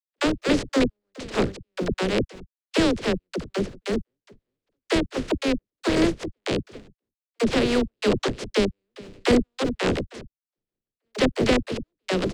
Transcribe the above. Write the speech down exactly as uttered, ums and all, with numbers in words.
Tell you what you want to do and what about it. Just to get the